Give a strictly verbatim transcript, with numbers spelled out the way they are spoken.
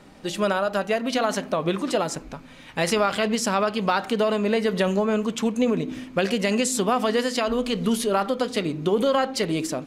दुश्मन आ रहा तो हथियार भी चला सकता हो, बिल्कुल चला सकता। ऐसे वाक़यात भी सहाबा की बात के दौर में मिले जब जंगों में उनको छूट नहीं मिली, बल्कि जंगें सुबह फजर से चालू हो कि दूसरी रातों तक चली, दो दो रात चली एक साथ।